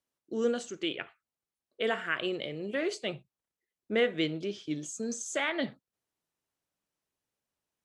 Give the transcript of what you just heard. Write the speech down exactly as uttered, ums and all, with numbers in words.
uden at studere? Eller har I en anden løsning? Med venlig hilsen, Sanne.